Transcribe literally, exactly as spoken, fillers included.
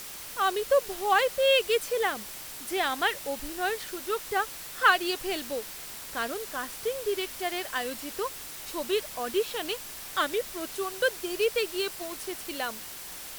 আমি তো ভয় পেয়ে গেছিলাম যে আমার অভিনয়ের সুযোগটা হারিয়ে ফেলবো, কারণ কাস্টিং ডিরেক্টরের আয়োজিত ছবির অডিশনে আমি প্রচণ্ড দেরিতে গিয়ে পৌঁছেছিলাম।